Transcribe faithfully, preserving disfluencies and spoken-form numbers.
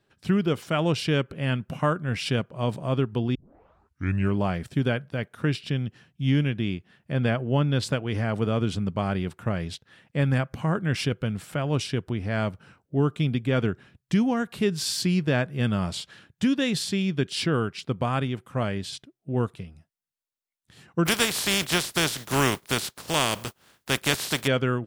through the fellowship and partnership of other believers in your life, through that, that Christian unity and that oneness that we have with others in the body of Christ, and that partnership and fellowship we have working together. Do our kids see that in us? Do they see the church, the body of Christ, working? Or do they see just this group, this club that gets together